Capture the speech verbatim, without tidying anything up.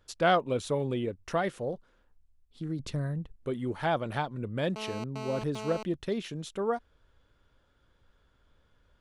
It's doubtless only a trifle, he returned, but you haven't happened to mention what his reputation's to re-